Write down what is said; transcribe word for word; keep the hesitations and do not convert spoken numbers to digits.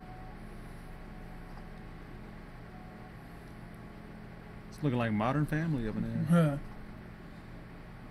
It's looking like Modern Family over there.